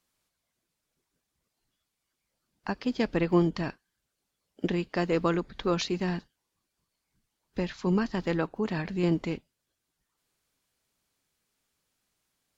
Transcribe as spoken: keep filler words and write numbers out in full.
Aquella pregunta, rica de voluptuosidad, perfumada de locura ardiente,